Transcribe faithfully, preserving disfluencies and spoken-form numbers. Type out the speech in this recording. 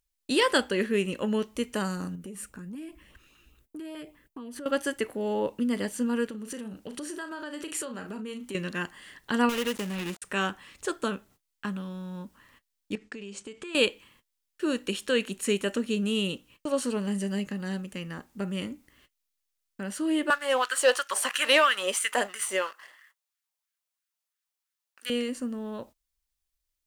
嫌だというふうに思ってたんですかね。で、まあ、お正月ってこうみんなで集まるともちろんお年玉が出てきそうな場面っていうのが現れるじゃないですか。ちょっとあのーゆっくりしててふーって一息ついた時にそろそろなんじゃないかなみたいな場面、だからそういう場面を私はちょっと避けるようにしてたんですよ。でその